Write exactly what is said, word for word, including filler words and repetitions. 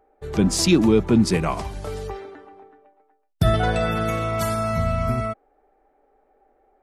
punt co punt za.